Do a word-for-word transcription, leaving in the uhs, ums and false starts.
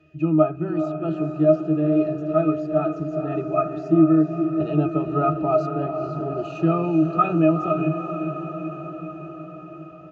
Joined by a very special guest today as Tyler Scott, Cincinnati wide receiver and N F L draft prospect, is on the show. Tyler, man, what's up, man?